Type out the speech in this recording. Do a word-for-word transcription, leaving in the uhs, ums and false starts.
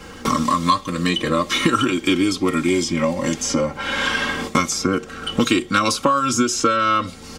I'm, I'm not going to make it up here. It, it is what it is, you know. It's uh, that's it. Okay, now as far as this uh,